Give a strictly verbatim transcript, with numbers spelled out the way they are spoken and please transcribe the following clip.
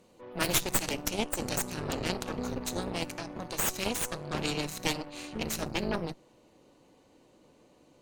Meine Spezialität sind das Permanent- und Kontur-Make-up und das Face- und Body-Lifting in Verbindung mit